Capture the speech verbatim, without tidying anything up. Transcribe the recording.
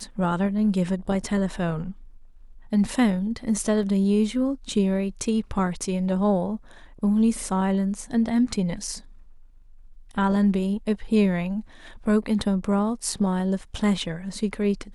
post rather than give it by telephone, and found, instead of the usual cheery tea party in the hall, only silence and emptiness. Allenby, appearing, broke into a broad smile of pleasure as he greeted